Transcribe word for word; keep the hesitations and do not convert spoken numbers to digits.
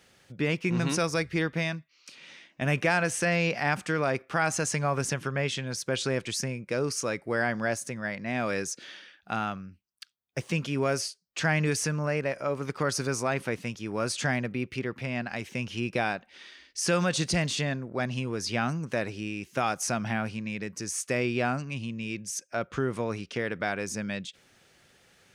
making mm-hmm. themselves like Peter Pan. And I gotta say, after like processing all this information, especially after seeing Ghosts, like where I'm resting right now is, um, I think he was trying to assimilate over the course of his life. I think he was trying to be Peter Pan. I think he got so much attention when he was young that he thought somehow he needed to stay young. He needs approval. He cared about his image.